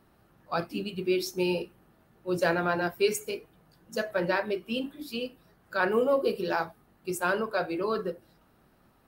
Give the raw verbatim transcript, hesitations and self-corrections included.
और TV debates में वो जाना माना फेस थे। जब पंजाब में तीन कृषि कानूनों के खिलाफ किसानों का विरोध